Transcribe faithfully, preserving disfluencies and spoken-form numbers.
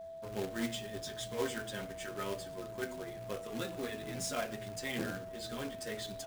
will reach its exposure temperature relatively quickly, but the liquid inside the container is going to take some